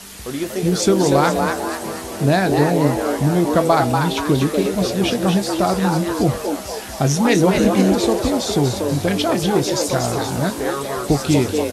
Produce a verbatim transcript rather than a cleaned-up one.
Or do you think no celular, né, deu um número cabalístico ali que ele conseguiu chegar a um resultado muito bom. Às vezes melhor do que a pessoa pensou. Então a gente já viu esses casos, né? Porque